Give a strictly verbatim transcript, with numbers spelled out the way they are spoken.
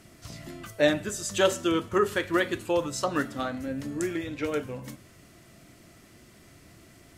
And this is just the perfect record for the summertime and really enjoyable.